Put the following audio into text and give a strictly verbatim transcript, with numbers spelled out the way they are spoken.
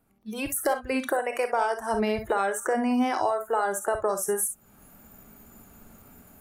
leaves complete करने के बाद हमें फ्लावर्स करने हैं और फ्लावर्स का प्रोसेस